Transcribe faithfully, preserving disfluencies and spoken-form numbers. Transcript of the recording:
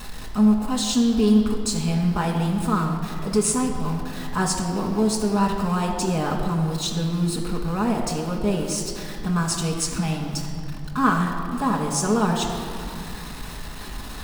On a question being put to him by Lin Fang, a disciple, as to what was the radical idea upon which the rules of propriety were based, the master exclaimed, "Ah, that is a large